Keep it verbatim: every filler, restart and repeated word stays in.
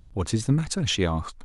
"What is the matter?" she asked.